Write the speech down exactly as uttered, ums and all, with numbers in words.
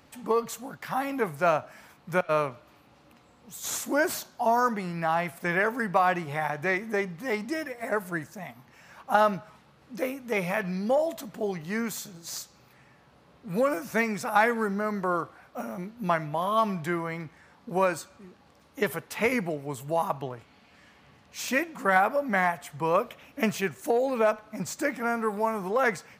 books were kind of the, the Swiss Army knife that everybody had. They, they, they did everything. Um, they, they had multiple uses. One of the things I remember um, my mom doing was if a table was wobbly, she'd grab a matchbook and she'd fold it up and stick it under one of the legs